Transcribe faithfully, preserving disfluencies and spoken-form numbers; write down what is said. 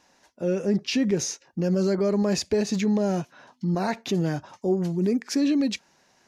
uh, antigas, né? Mas agora uma espécie de uma máquina, ou nem que seja medicamento,